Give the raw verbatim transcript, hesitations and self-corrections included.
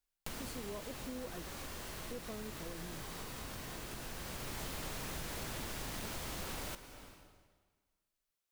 kusurwa uku a gefen ƙawanni.